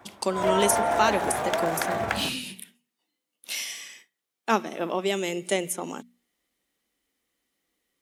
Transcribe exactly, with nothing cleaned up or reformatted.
Piccolo, non le so fare queste cose. Vabbè, ovviamente, insomma,